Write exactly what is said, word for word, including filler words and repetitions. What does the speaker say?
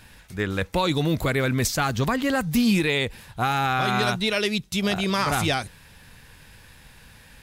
Del, poi comunque arriva il messaggio, vagliela a dire a... vagliela a dire alle vittime ah, di mafia. Bravo.